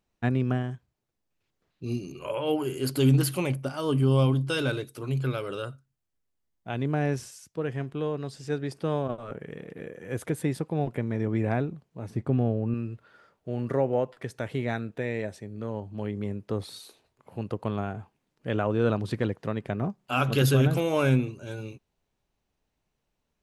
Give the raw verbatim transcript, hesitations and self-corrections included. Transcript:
Anima. No, güey, estoy bien desconectado yo ahorita de la electrónica, la verdad. Anima es, por ejemplo, no sé si has visto, eh, es que se hizo como que medio viral, así como un, un robot que está gigante haciendo movimientos junto con la, el audio de la música electrónica, ¿no? Ah, ¿No que te se ve suena? como en, en